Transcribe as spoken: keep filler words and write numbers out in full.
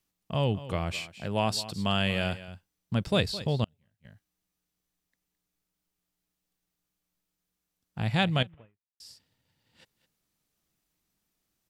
Oh, gosh. I lost my, uh, my place. Hold on here. I had my place.